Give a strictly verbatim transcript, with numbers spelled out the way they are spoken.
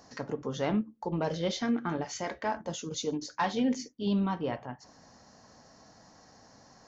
que proposem convergeixen en la cerca de solucions àgils i immediates.